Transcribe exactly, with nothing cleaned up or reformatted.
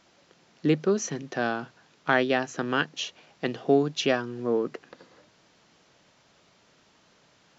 Lippo Centre, Arya Samaj and Hoe Chiang Road